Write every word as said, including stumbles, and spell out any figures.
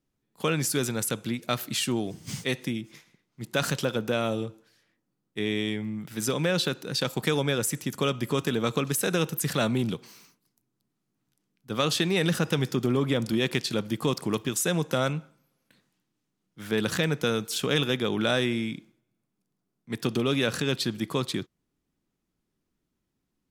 כל הניסוי הזה נעשה בלי אף אישור אתי, מתחת לרדאר, וזה אומר שהחוקר אומר, עשיתי את כל הבדיקות האלה והכל בסדר, אתה צריך להאמין לו. דבר שני, אין לך את המתודולוגיה המדויקת של הבדיקות, כי הוא לא פרסם אותן, ולכן אתה שואל, רגע, אולי מתודולוגיה אחרת של בדיקות שהיא